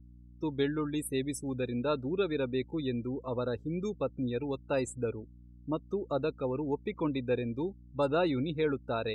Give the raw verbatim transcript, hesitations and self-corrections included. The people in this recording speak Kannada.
ಮತ್ತು ಬೆಳ್ಳುಳ್ಳಿ ಸೇವಿಸುವುದರಿಂದ ದೂರವಿರಬೇಕು ಎಂದು ಅವರ ಹಿಂದೂ ಪತ್ನಿಯರು ಒತ್ತಾಯಿಸಿದರು ಮತ್ತು ಅದಕ್ಕವರು ಒಪ್ಪಿಕೊಂಡಿದ್ದರೆಂದು ಬದಾಯುನಿ ಹೇಳುತ್ತಾರೆ.